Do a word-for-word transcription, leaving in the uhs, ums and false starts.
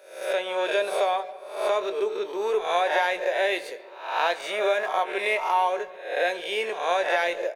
संयोजनसँ सब दुख दूर भऽ जाइत अछि आ जीवन अपने आओर रंगीन भऽ जाइत